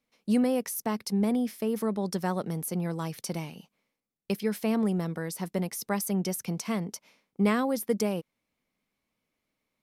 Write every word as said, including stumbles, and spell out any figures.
You may expect many favorable developments in your life today. If your family members have been expressing discontent, now is the day.